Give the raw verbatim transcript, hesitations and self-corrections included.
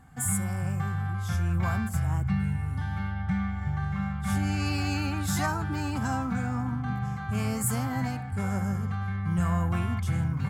Say she once had me. She showed me her room. Isn't it good? Norwegian wood.